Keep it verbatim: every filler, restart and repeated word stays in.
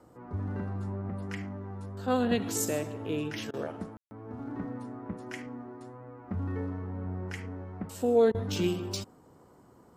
Koenigsegg Agerum. Ford G T